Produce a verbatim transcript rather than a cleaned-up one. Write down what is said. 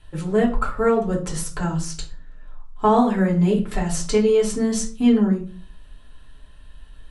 her lip curled with disgust, all her innate fastidiousness in re-